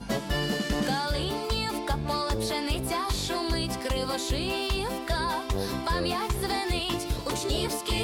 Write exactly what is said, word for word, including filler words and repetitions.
Калинівка, поле пшениця шумить, Кривошиївка, пам'ять звенить, учнівський